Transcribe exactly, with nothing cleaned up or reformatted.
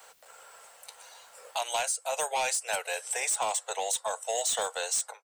Unless otherwise noted, these hospitals are full-service,